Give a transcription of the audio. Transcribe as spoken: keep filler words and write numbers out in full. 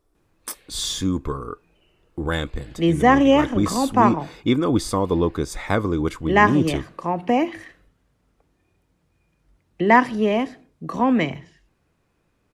super rampant. Les arrière-grands-parents. Like even though we saw the locusts heavily, which we need to. L'arrière-grand-père. L'arrière-grand-mère.